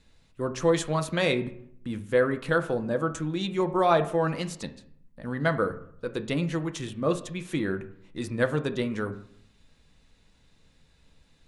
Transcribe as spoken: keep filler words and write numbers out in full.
Your choice once made, be very careful never to leave your bride for an instant, and remember that the danger which is most to be feared is never the danger